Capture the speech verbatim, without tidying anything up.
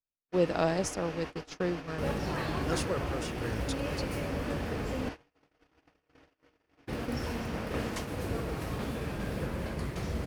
with us or with the true word. That's where perseverance comes in.